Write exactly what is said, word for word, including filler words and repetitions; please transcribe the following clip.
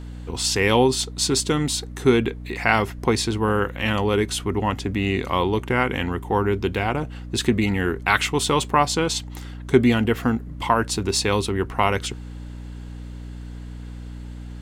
Sales systems could have places where analytics would want to be uh, looked at and recorded the data. This could be in your actual sales process, could be on different parts of the sales of your products.